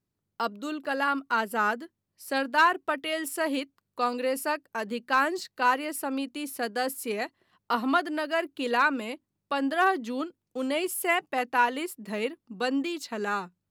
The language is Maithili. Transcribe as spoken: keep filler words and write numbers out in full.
अब्दुल कलाम आजाद, सरदार पटेल सहित कांग्रेसक अधिकांश कार्यसमिति सदस्य अहमदनगर किलामे पन्द्रह जून उन्नैस सए पैंतालिस धरि बन्दी छलाह।